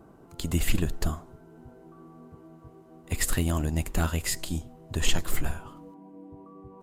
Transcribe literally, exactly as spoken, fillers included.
qui défie le temps, extrayant le nectar exquis de chaque fleur.